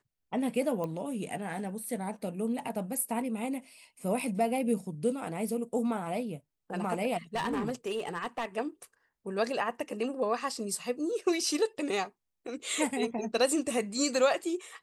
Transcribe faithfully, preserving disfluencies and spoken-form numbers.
انا كده والله، انا انا بصي انا قعدت اقول لهم لا طب بس تعالي معانا. فواحد بقى جاي بيخضنا، انا عايزه اقول لك اغمى عليا، انا اغمى خدت. عليا لا انا قتلوني. عملت ايه، انا قعدت على الجنب، والراجل قعدت اكلمه بواح عشان يصاحبني ويشيل القناع. انت لازم تهديني دلوقتي